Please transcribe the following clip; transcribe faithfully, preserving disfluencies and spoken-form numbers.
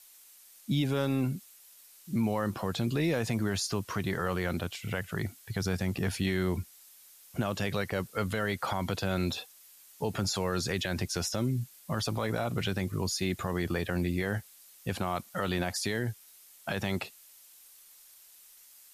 even more importantly, I think we're still pretty early on that trajectory, because I think if you now take like a, a very competent open source agentic system or something like that, which I think we will see probably later in the year, if not early next year, I think